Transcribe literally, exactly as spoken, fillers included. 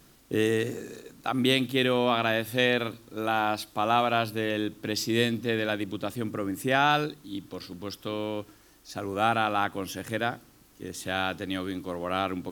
Eh, también quiero agradecer las palabras del presidente de la Diputación Provincial y, por supuesto, saludar a la consejera, que se ha tenido que incorporar un poco